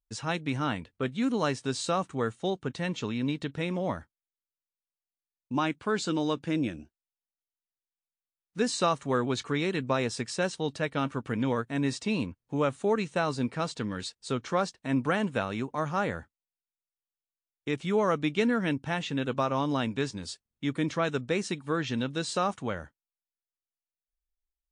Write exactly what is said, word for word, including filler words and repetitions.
hide behind, but utilize this software full potential. You need to pay more. My personal opinion. This software was created by a successful tech entrepreneur and his team, who have forty thousand customers, so trust and brand value are higher. If you are a beginner and passionate about online business, you can try the basic version of this software.